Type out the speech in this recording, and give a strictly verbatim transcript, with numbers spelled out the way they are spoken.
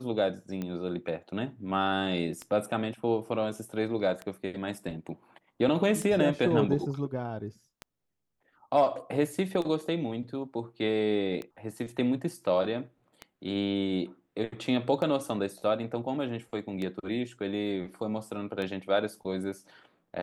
lugarzinhos ali perto, né? Mas basicamente fo- foram esses três lugares que eu fiquei mais tempo. E eu não O que que conhecia, você né, achou desses Pernambuco. lugares? Ó, Recife eu gostei muito porque Recife tem muita história e eu tinha pouca noção da história, então como a gente foi com guia turístico, ele foi mostrando pra gente várias coisas